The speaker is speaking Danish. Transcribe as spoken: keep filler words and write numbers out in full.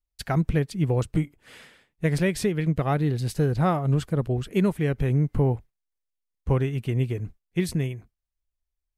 skamplet i vores by. Jeg kan slet ikke se, hvilken berettigelse stedet har, og nu skal der bruges endnu flere penge på, på det igen igen. Hilsen en.